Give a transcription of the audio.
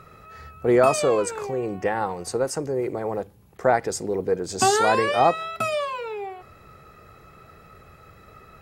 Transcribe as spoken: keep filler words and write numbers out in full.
But he also is clean down, so that's something that you might want to practice a little bit, is just sliding up